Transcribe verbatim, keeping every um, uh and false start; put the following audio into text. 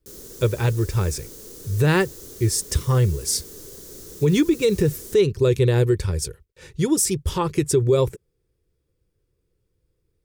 of advertising. That is timeless. When you begin to think like an advertiser, you will see pockets of wealth